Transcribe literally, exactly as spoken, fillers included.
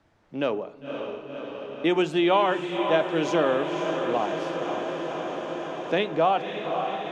Noah. It was the ark that preserved life. Thank God.